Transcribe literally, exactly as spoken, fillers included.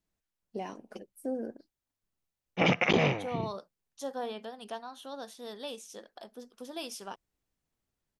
两个字，就这个也跟你刚刚说的是类似的，呃，不是不是类似吧？